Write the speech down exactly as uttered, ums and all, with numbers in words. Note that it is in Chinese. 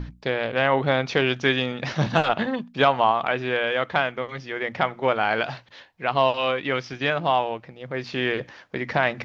对，但是我可能确实最近比较忙，而且要看的东西有点看不过来了。然后有时间的话，我肯定会去会去看一看。